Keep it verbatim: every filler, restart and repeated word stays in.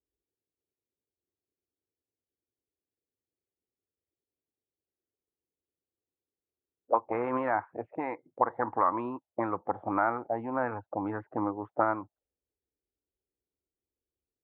Ok, mira, es que, por ejemplo, a mí, en lo personal, hay una de las comidas que me gustan